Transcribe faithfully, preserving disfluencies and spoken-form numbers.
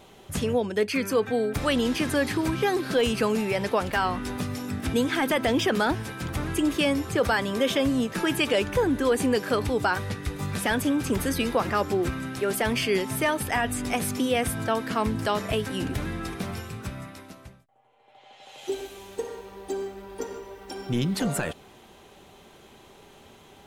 请我们的制作部为您制作出任何一种语言的广告。您还在等什么？今天就把您的生意推荐给更多新的客户吧。详情请咨询广告部，邮箱是 sales at s b s dot com dot a u。 您正在